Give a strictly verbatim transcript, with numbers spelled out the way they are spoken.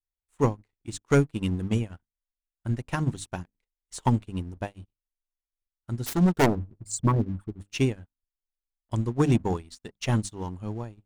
Frog is croaking in the mere, and the canvasback is honking in the bay, and the summer girl is smiling full of cheer on the willy boys that chance along her way.